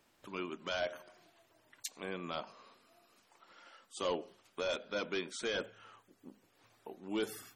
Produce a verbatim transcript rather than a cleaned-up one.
to move it back. And uh, so that that being said, with